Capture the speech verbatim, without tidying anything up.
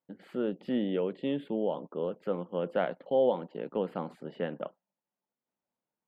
是既由金属网格整合在拖网结构上实现的。